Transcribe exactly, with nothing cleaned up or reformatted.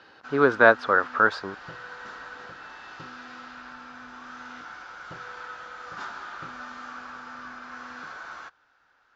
He was that sort of person.